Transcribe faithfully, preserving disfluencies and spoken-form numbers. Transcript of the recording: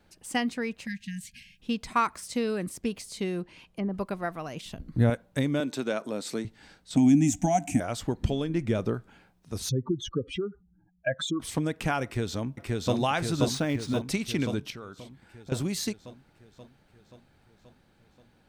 century churches he talks to and speaks to in the book of Revelation. Yeah, amen to that, Leslie. So in these broadcasts, we're pulling together the sacred scripture, excerpts from the catechism, the lives of the saints, and the teaching of the church as we seek